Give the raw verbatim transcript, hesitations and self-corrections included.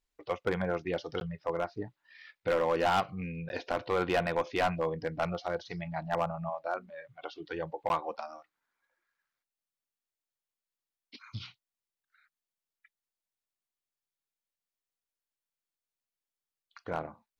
los dos primeros días o tres me hizo gracia, pero luego ya mmm, estar todo el día negociando, intentando saber si me engañaban o no, tal, me, me resultó ya un poco agotador. Claro.